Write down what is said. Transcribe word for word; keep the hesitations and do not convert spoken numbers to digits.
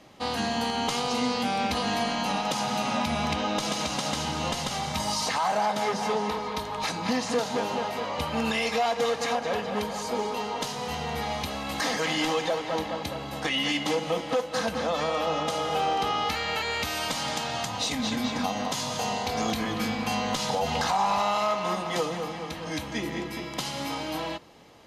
사랑해서 하면서 내가 더 잘 알면서 그리워자고 끌리면 어떡하나. 힘든 다 눈을 꼭 감으며 그때